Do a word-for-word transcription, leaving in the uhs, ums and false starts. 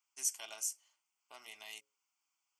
escalas también hay